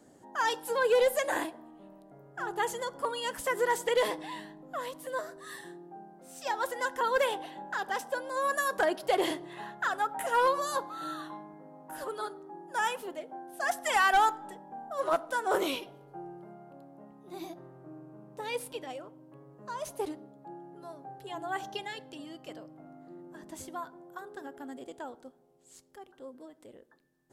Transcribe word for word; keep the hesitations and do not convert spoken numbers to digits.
あいつを許せない。私の婚約者面してるあいつの幸せな顔で私とのうのうと生きてるあの顔をこのナイフで刺してやろうって思ったのに。ねえ、大好きだよ、愛してる。もうピアノは弾けないって言うけど、私はあんたが奏でてた音しっかりと覚えてる。